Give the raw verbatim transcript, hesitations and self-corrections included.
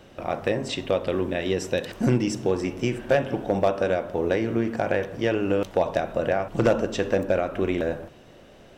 Atenți, și toată lumea este în dispozitiv pentru combaterea poleiului, care el poate apărea odată ce temperaturile